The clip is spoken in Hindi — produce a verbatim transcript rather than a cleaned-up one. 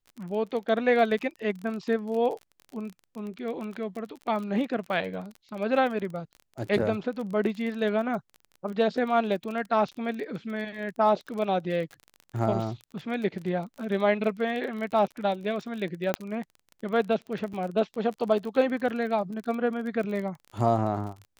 वो तो कर लेगा, लेकिन एकदम से वो उन उनके उनके ऊपर तो काम नहीं कर पाएगा। समझ रहा है मेरी बात? अच्छा। एकदम से तो बड़ी चीज लेगा ना। अब जैसे मान ले तूने टास्क में लि- उसमें टास्क बना दिया एक, और हाँ। उस, उसमें लिख दिया रिमाइंडर पे में टास्क डाल दिया, उसमें लिख दिया तूने कि भाई दस पुशअप मार। दस पुशअप तो भाई तू कहीं भी कर लेगा, अपने कमरे में भी कर लेगा। हाँ हाँ हाँ।